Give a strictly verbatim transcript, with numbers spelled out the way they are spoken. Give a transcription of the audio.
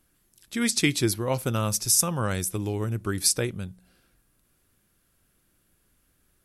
Jewish teachers were often asked to summarize the law in a brief statement.